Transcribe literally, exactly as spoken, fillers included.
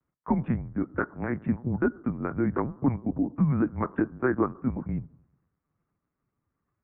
Công trình được đặt ngay trên khu đất từng là nơi đóng quân của Bộ Tư lệnh Mặt trận giai đoạn từ một nghìn